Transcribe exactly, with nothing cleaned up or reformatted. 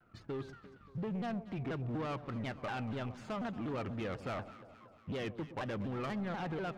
dengan tiga buah pernyataan yang sangat luar biasa, yaitu pada mulanya adalah